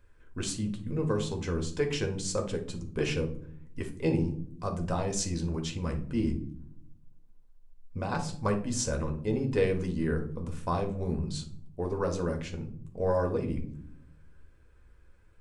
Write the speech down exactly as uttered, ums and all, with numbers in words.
received universal jurisdiction subject to the bishop, if any, of the diocese in which he might be. Mass might be said on any day of the year of the Five Wounds, or the Resurrection, or Our Lady.